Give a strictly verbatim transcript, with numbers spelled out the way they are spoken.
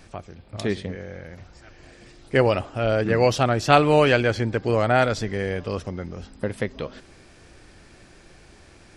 fácil, ¿no? Sí, así sí. Que, que bueno, eh, llegó sano y salvo y al día siguiente pudo ganar, así que todos contentos. Perfecto.